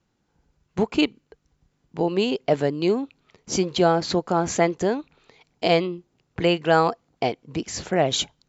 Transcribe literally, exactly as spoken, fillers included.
Bukit Purmei Avenue Senja Soka Centre and Playground at Big Splash